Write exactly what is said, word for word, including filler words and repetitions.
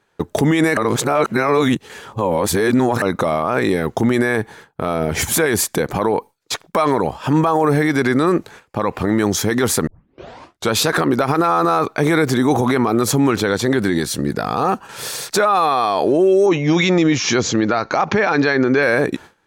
고민에 어, 세노할까 예, 고민에 어, 휩싸였을 때 바로 직방으로 한 방으로 해결드리는 바로 박명수 해결사입니다. 자, 시작합니다. 하나하나 해결해드리고 거기에 맞는 선물 제가 챙겨드리겠습니다. 자, 오오육이 님이 주셨습니다. 카페에 앉아있는데